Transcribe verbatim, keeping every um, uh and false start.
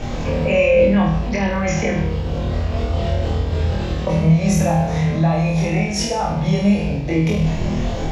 Eh, no, ya no es tiempo. Ministra, ¿la injerencia viene de qué?